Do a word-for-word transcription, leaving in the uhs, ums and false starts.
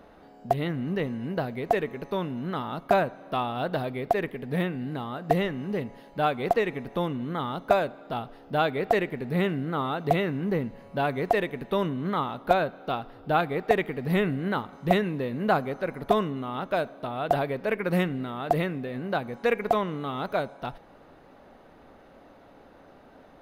धिन धिन धागे तिरकिट तुन्ना कत्ता धागे तिरकिट धिन्ना धिन धिन धागे तिरकिट तुन्ना कत्ता धागे तिरकिट धिन्ना धिन धिन धागे तिरकिट तुन्ना कत्ता धागे तिरकिट धिन्ना धिन धिन धागे तिरकिट तुन्ना कत्ता धागे तिरकिट धिन्ना धिन धिन धागे तिरकिट तुन्ना कत्ता।